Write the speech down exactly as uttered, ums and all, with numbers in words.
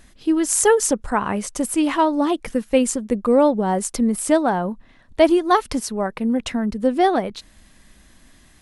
He was so surprised to see how like the face of the girl was to Masilo that he left his work and returned to the village.